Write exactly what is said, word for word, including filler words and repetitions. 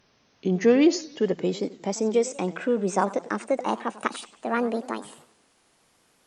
Injuries to the patient, passengers and crew resulted after the aircraft touched the runway twice.